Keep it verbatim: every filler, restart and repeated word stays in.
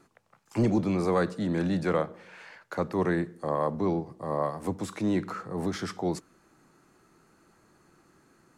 Не буду называть имя лидера, который был выпускник высшей школы